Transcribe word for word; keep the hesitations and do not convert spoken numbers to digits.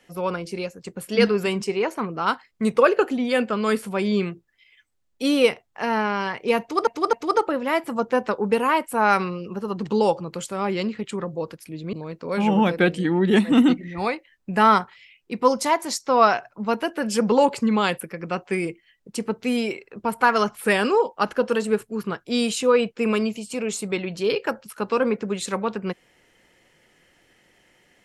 зона интереса, типа следуй за интересом, да, не только клиента, но и своим. И, э, и оттуда, оттуда, оттуда появляется вот это, убирается вот этот блок на то, что а, я не хочу работать с людьми, но и тоже. О, вот опять люди. Фигнёй. Да. И получается, что вот этот же блок снимается, когда ты, типа, ты поставила цену, от которой тебе вкусно, и еще и ты манифестируешь себе людей, с которыми ты будешь работать на